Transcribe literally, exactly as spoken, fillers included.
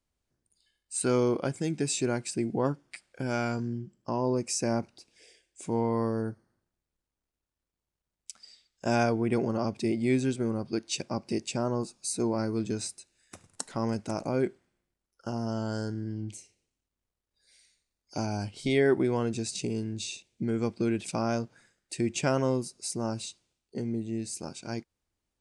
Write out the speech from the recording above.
So I think this should actually work, um, all except for uh, we don't want to update users, we want to upload ch update channels, so I will just comment that out. And uh, here we want to just change move uploaded file to channels slash images slash icon.